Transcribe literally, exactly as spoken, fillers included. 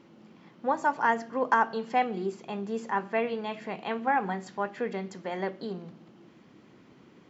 Most of us grew up in families and these are very natural environments for children to develop in